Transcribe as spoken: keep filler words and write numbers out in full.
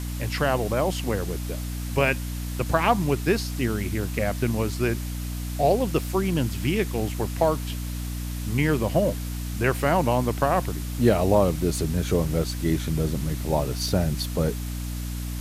and traveled elsewhere with them. But the problem with this theory here, Captain, was that all of the Freeman's vehicles were parked near the home. They're found on the property. Yeah, a lot of this initial investigation doesn't make a lot of sense, but